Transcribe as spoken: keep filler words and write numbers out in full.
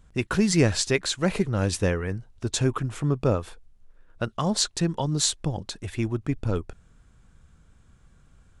The ecclesiastics recognized therein the token from above, and asked him on the spot if he would be pope.